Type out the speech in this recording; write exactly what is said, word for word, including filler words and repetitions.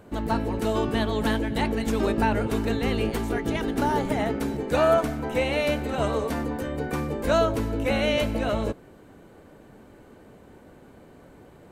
The platform, gold medal round her neck, then she'll whip out her ukulele and start jamming my head. Go, Kate, go. Go, Kate, go.